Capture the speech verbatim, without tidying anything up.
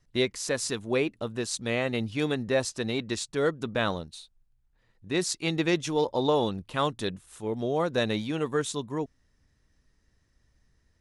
The excessive weight of this man in human destiny disturbed the balance. This individual alone counted for more than a universal group.